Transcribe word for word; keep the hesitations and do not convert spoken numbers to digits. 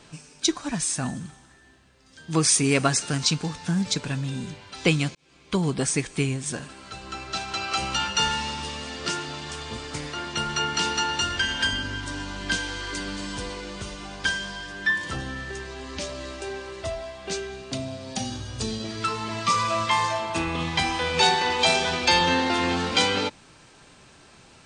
de coração. Você é bastante importante para mim, tenha toda a certeza.